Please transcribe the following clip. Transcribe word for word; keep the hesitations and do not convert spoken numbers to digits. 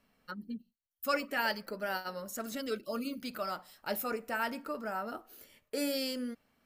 Foro Italico, bravo. Stavo dicendo olimpico, no? Al Foro Italico, bravo.